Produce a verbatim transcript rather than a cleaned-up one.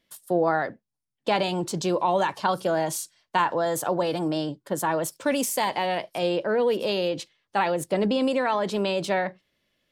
for getting to do all that calculus that was awaiting me, because I was pretty set at a, a early age that I was going to be a meteorology major.